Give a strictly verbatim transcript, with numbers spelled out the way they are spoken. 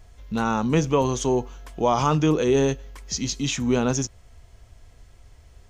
Now Mesbel also will handle a issue and